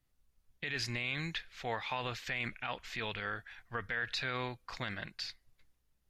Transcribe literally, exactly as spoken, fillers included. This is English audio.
It is named for Hall of Fame outfielder Roberto Clemente.